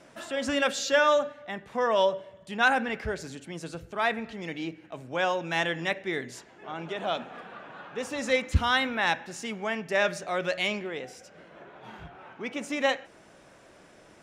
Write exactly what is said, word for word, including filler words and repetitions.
Strangely enough, Shell and Pearl do not have many curses, which means there's a thriving community of well-mannered neckbeards on GitHub. This is a time map to see when devs are the angriest. We can see that